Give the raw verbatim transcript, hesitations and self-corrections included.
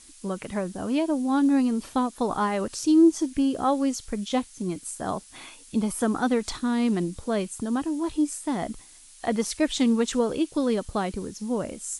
look at her, though. He had a wandering and thoughtful eye which seemed to be always projecting itself into some other time and place, no matter what he said, a description which will equally apply to his voice.